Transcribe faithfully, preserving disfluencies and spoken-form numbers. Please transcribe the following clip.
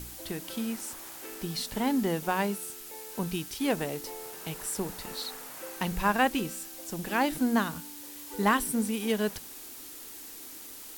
Türkis, die Strände weiß und die Tierwelt exotisch. Ein Paradies zum Greifen nah. Lassen Sie Ihre